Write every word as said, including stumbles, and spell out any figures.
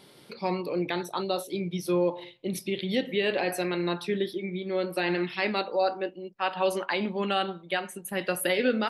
kommt und ganz anders irgendwie so inspiriert wird, als wenn man natürlich irgendwie nur in seinem Heimatort mit ein paar tausend Einwohnern die ganze Zeit dasselbe macht.